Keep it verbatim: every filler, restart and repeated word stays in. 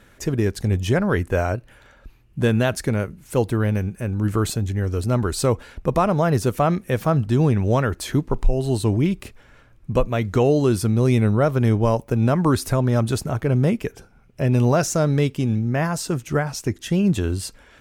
activity that's going to generate that, then that's going to filter in and, and reverse engineer those numbers. So, but bottom line is if I'm, if I'm doing one or two proposals a week, but my goal is a million in revenue, well, the numbers tell me I'm just not going to make it. And unless I'm making massive, drastic changes,